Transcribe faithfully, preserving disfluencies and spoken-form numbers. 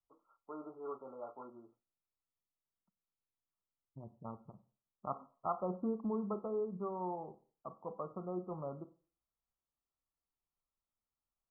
कोई भी हीरो चलेगा, कोई भी। अच्छा अच्छा। आप आप ऐसी एक मूवी बताइए जो आपको पसंद आई तो मैं भी।